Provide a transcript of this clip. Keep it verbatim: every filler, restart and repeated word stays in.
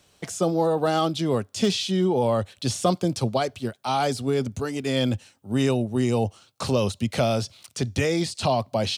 somewhere around you or tissue or just something to wipe your eyes with. Bring it in real, real close, because today's talk by